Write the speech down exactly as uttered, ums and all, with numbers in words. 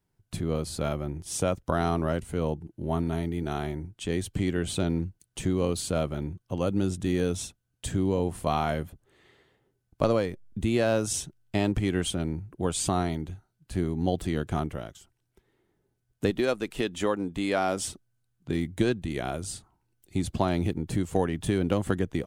two oh seven. Seth Brown, right field, one ninety-nine. Jace Peterson, two oh seven. Aledmys Diaz, two oh five. By the way, Diaz and Peterson were signed to multi-year contracts. They do have the kid Jordan Diaz, the good Diaz. He's playing, hitting two forty-two. And don't forget the